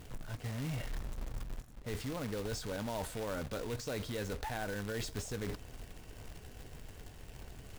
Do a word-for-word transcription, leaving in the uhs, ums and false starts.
Okay. Hey, if you want to go this way, I'm all for it, but it looks like he has a pattern, very specific.